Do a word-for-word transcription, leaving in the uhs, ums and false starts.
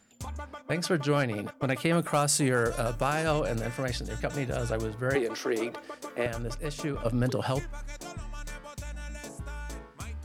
Thanks for joining. When I came across your uh, bio and the information that your company does, I was very intrigued. And this issue of mental health